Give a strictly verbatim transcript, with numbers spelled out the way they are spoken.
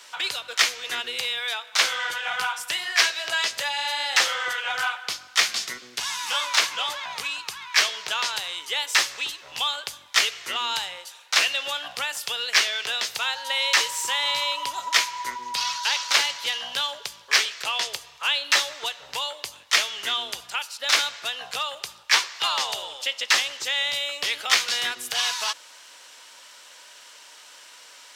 Big up the crew in the area. Still love you like that. No, no, we don't die. Yes, we multiply. Anyone press will hear the fat lady sing. Act like you know Rico. I know what Bo don't know. Touch them up and go. Oh, cha-cha-ching-ching. Here come the hot stepper.